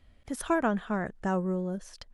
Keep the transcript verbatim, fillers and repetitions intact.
'Tis heart on heart thou rulest,